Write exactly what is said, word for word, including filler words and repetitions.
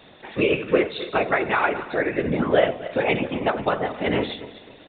which, like right now, I just started a new list, so anything that wasn't finished